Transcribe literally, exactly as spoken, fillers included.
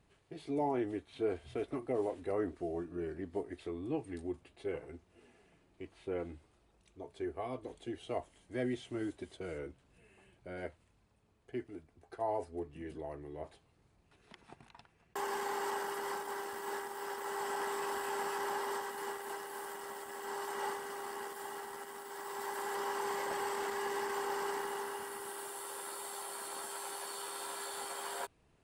This lime, it's uh, so it's not got a lot going for it really, but it's a lovely wood to turn. It's um, not too hard, not too soft, very smooth to turn. Uh, people that carve wood use lime a lot.